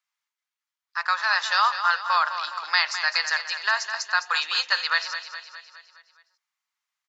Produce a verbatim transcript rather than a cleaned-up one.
A causa d'això, el port i comerç d'aquests articles està prohibit en diverses...